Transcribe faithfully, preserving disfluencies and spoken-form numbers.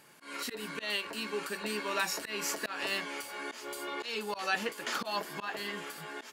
Chitty bang, evil Knievel, I stay stuntin'. AWOL, I hit the cough button.